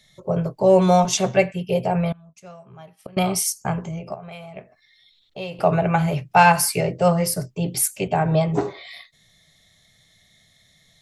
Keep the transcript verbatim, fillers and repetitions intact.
cuando como. Yo practiqué también mucho mindfulness antes de comer, eh, comer más despacio y todos esos tips que también